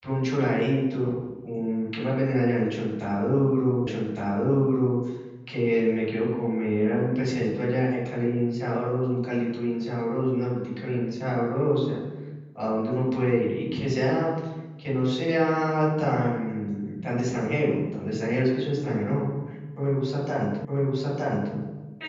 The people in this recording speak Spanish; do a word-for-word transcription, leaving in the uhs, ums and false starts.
un choradito, un que más venden allá? El chontaduro, chontaduro, que me quiero comer algún pescadito allá en Cali bien sabroso, un caldito bien sabroso, una frutica bien sabrosa, a donde uno puede ir y que sea, que no sea tan, tan de extranjero, tan de extranjero, es que soy extranjero, no, no me gusta tanto, no me gusta tanto.